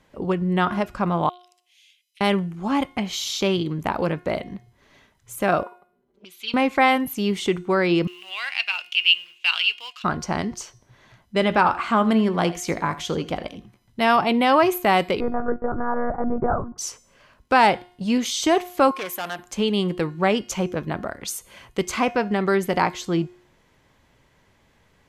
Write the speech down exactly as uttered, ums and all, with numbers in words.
would not have come along. And what a shame that would have been. So, you see, my friends, you should worry more about giving valuable content than about how many likes you're actually getting. Now, I know I said that your numbers don't matter, and they don't. But you should focus on obtaining the right type of numbers, the type of numbers that actually